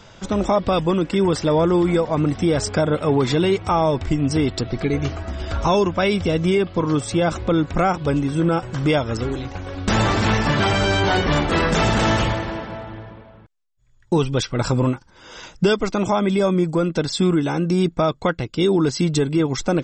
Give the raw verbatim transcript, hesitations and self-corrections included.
پښتونخوا په بنو کې وسلوالو یو امنیتي عسکر وژلی او پنځه ټپي کړي دي او اروپایي اتحادیې پر روسیا خپل پراخ بندیزونه بیا غځولي. اوس بشپړه خبرونه. د پښتونخوا ملي او میګوند تر سیوري لاندې په کوټه کې ولسی جرګې غوښتنه